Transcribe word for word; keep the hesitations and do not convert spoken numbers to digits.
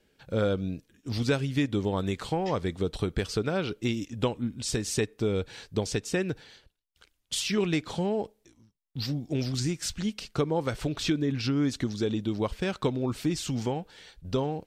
Euh, vous arrivez devant un écran avec votre personnage et dans cette dans cette scène, sur l'écran, vous, on vous explique comment va fonctionner le jeu et ce que vous allez devoir faire, comme on le fait souvent dans